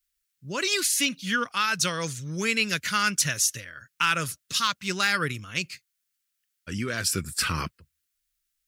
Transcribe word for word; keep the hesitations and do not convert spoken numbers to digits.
What do you think your odds are of winning a contest there out of popularity, Mike? You asked at the top.